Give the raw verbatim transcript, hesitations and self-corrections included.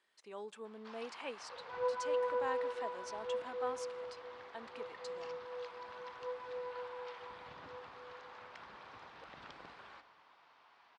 The old woman made haste to take the bag of feathers out of her basket and give it to them.